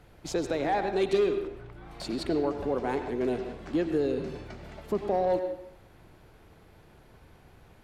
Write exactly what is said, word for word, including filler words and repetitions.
He says they have it, and they do. So he's going to work quarterback. They're going to give the football